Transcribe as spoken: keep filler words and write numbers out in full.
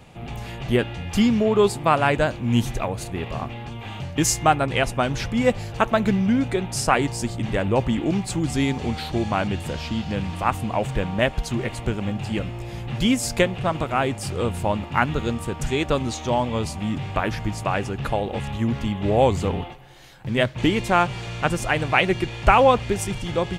Der Teammodus war leider nicht auswählbar. Ist man dann erstmal im Spiel, hat man genügend Zeit, sich in der Lobby umzusehen und schon mal mit verschiedenen Waffen auf der Map zu experimentieren. Dies kennt man bereits äh, von anderen Vertretern des Genres, wie beispielsweise Call of Duty Warzone. In der Beta hat es eine Weile gedauert, bis sich die Lobby